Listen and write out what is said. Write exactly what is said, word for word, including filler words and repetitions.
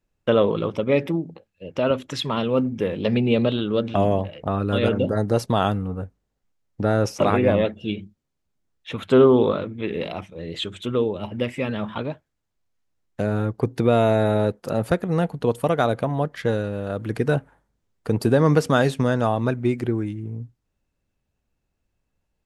انت لو لو تابعته، تعرف تسمع الواد لامين يامال، الواد اه اه، لا الصغير ده ده؟ ده, ده اسمع عنه ده. ده طب الصراحة ايه جامد. رأيك فيه؟ شفت له ب- شفت له اهداف يعني او حاجة؟ آه كنت ب... انا فاكر ان انا كنت بتفرج على كام ماتش آه قبل كده. كنت دايما بسمع اسمه يعني، وعمال بيجري وي...